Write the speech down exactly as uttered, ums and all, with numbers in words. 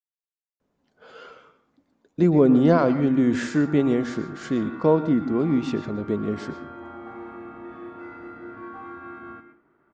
利沃尼亚韵律诗编年史是以高地德语写成的编年史。